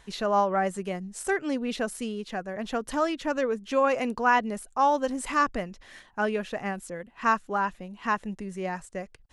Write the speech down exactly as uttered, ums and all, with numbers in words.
We shall all rise again. Certainly we shall see each other, and shall tell each other with joy and gladness all that has happened, Alyosha answered, half laughing, half enthusiastic.